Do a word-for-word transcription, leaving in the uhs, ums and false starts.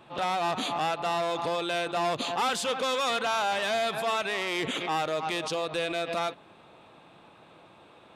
দাও খুলে দাও আশুক গড়ায় পারে আরো কিছুদিন থাক